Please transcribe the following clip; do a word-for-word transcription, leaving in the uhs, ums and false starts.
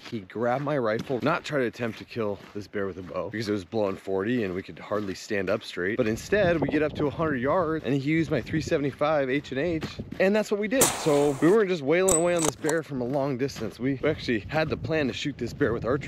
he grabbed my rifle, not try to attempt to kill this bear with a bow because it was blowing forty and we could hardly stand up straight. But instead we get up to one hundred yards and he used my three seventy-five H and H, and that's what we did. So we weren't just wailing away on this bear from a long distance. We actually had the plan to shoot this bear with archery